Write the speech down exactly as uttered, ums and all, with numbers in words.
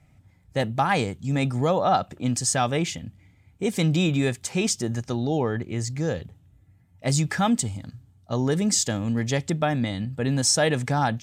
that by it you may grow up into salvation, if indeed you have tasted that the Lord is good. As you come to him, a living stone rejected by men, but in the sight of God